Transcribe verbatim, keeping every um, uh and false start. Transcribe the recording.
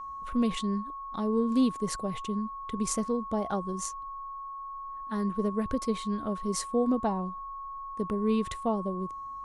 permission, I will leave this question to be settled by others." And with a repetition of his former bow, the bereaved father withdrew.